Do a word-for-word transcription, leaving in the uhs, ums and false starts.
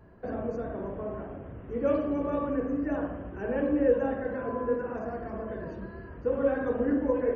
samu sakamakonka. Idan kuma babu natija a nan ne za ka ga abin da za a saka maka da shi. Saboda haka mu yi kokari